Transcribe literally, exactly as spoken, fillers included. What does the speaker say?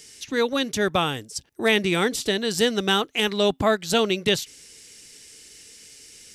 industrial wind turbines. Randy Arnsten is in the Mount Antelope Park zoning district.